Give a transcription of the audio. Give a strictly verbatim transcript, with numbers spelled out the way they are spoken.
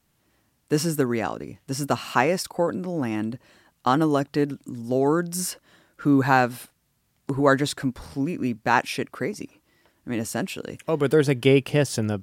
This is the reality. This is the highest court in the land, unelected lords who have, who are just completely batshit crazy. I mean, essentially. Oh, but there's a gay kiss in the